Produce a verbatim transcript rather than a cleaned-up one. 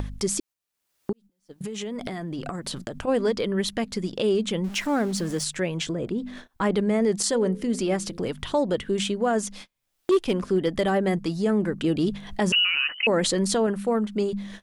to see the weakness of vision and the arts of the toilet in respect to the age and charms of this strange lady, I demanded so enthusiastically of Talbot who she was. He concluded that I meant the younger beauty, as a course, and so informed me